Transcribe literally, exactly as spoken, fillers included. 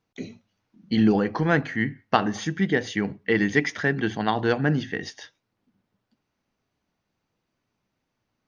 Il l'aurait convaincu par les supplications et les extrêmes de son ardeur manifeste.